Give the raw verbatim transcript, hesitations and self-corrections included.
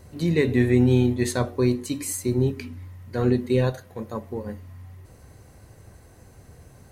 Dit les devenirs de sa poétique scénique dans le théâtre contemporain.